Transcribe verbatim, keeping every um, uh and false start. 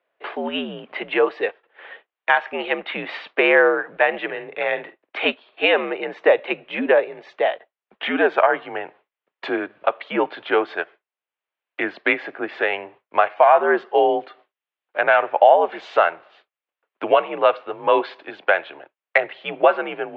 plea to Joseph, asking him to spare Benjamin and take him instead, take Judah instead. Judah's argument to appeal to Joseph is basically saying, my father is old, and out of all of his sons, the one he loves the most is Benjamin. And he wasn't even